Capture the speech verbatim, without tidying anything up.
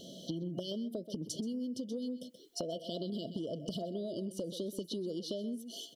on them for continuing to drink. So like how to not be a downer in social situations